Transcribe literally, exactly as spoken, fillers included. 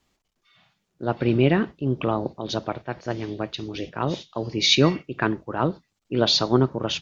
La primera inclou els apartats de llenguatge musical, audició i cant coral i la segona correspon.